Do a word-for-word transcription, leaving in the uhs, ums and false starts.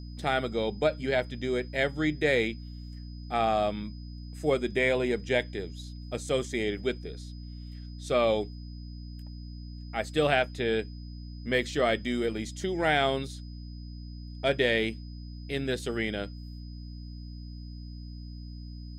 time ago, but you have to do it every day um, for the daily objectives associated with this. So I still have to make sure I do at least two rounds a day in this arena.